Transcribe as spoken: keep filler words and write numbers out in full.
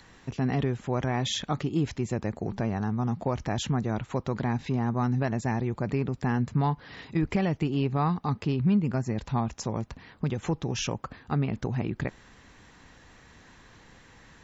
Erőforrás, aki évtizedek óta jelen van a kortárs magyar fotográfiában, vele zárjuk a délutánt ma. Ő Keleti Éva, aki mindig azért harcolt, hogy a fotósok a méltó helyükre